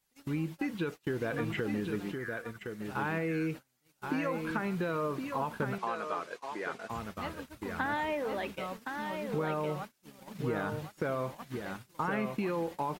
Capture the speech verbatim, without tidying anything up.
we did just hear that intro music. Hear that intro music. I feel I kind of feel off and kind on of about it. To be honest, on about it. To be honest. I like it. I well, like it. Well, yeah. So yeah. So I feel off